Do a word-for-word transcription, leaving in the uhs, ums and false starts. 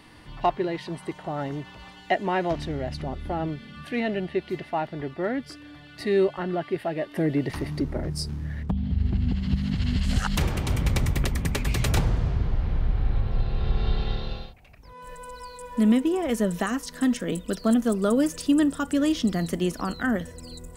populations decline at my Voltaire restaurant from three hundred fifty to five hundred birds to I'm lucky if I get thirty to fifty birds. Namibia is a vast country with one of the lowest human population densities on Earth.